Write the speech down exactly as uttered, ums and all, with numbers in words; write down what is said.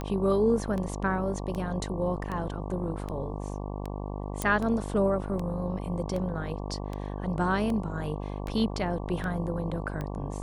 She rose when the sparrows began to walk out of the roof holes, sat on the floor of her room in the dim light, and by and by peeped out behind the window curtains.